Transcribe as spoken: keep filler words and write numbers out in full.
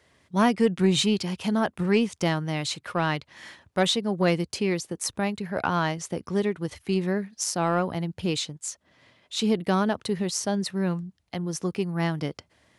"My good Brigitte, I cannot breathe down there," she cried, brushing away the tears that sprang to her eyes that glittered with fever, sorrow, and impatience. She had gone up to her son's room and was looking round it.